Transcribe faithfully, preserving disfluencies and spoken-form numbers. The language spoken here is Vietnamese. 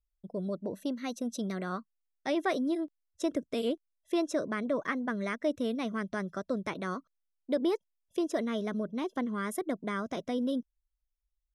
của một bộ phim hay chương trình nào đó. Ấy vậy nhưng, trên thực tế, phiên chợ bán đồ ăn bằng lá cây thế này hoàn toàn có tồn tại đó. Được biết, phiên chợ này là một nét văn hóa rất độc đáo tại Tây Ninh.